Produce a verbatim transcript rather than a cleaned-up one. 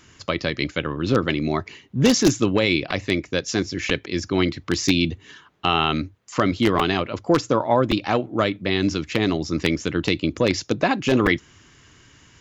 by typing Federal Reserve anymore. This is the way I think that censorship is going to proceed um, from here on out. Of course, there are the outright bans of channels and things that are taking place, but that generates